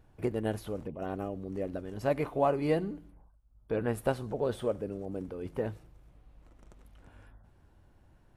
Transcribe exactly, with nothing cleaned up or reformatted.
Hay que tener suerte para ganar un mundial también. O sea, hay que jugar bien, pero necesitas un poco de suerte en un momento, ¿viste?